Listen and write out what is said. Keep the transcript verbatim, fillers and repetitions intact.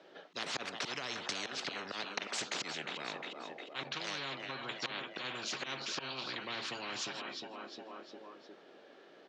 that have good ideas but are not executed well. I'm totally on board with that. That is absolutely my philosophy.